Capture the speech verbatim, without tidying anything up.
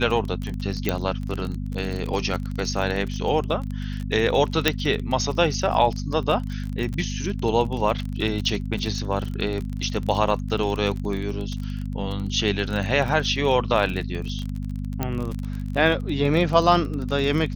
orada, tüm tezgahlar, fırın, e, ocak vesaire hepsi orada. E, ortadaki masada ise altında da e, bir sürü dolabı var, e, çekmecesi var. E, işte baharatları oraya koyuyoruz, onun şeylerini, her, her şeyi orada hallediyoruz. Anladım. Yani yemeği falan da yemek